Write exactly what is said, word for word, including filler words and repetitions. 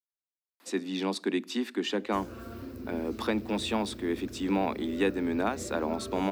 Cette vigilance collective, que chacun euh, prenne conscience qu'effectivement il y a des menaces. Alors en ce moment,